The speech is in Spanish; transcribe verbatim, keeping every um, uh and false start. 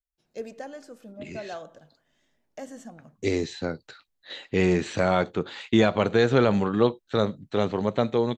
evitarle el sufrimiento a la Eso, otra. Ese es amor. exacto, exacto. Y aparte de eso, el amor lo tran- transforma tanto a uno